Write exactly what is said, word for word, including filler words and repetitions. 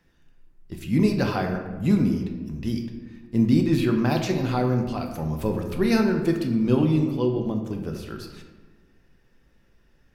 If you need to hire, you need Indeed. Indeed is your matching and hiring platform with over three hundred fifty million global monthly visitors.